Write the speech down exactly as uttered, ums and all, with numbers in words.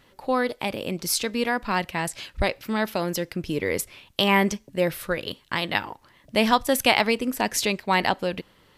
record, edit, and distribute our podcast right from our phones or computers. And they're free. I know. They helped us get Everything Sucks Drink Wine uploaded